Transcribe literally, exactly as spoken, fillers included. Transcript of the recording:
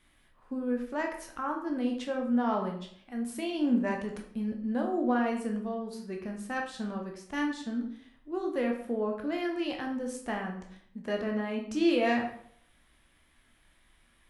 who reflects on the nature of knowledge, and seeing that it in no wise involves the conception of extension, will therefore clearly understand that an idea